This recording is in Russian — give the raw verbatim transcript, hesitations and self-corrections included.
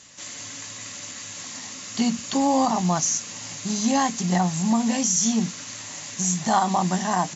Ты тормоз, я тебя в магазин сдам обратно.